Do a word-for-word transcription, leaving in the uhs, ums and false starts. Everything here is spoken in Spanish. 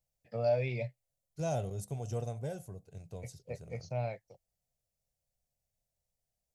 todavía. Claro, es como Jordan Belfort, entonces, pues, E- hermano. Exacto.